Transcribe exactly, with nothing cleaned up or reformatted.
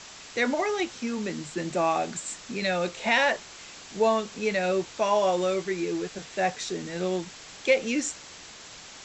they're more like humans than dogs. You know, a cat won't, you know, fall all over you with affection. It'll get used